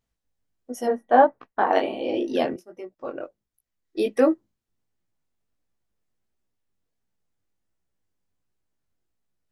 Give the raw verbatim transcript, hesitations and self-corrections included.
O sea, está padre y al mismo tiempo no. ¿Y tú?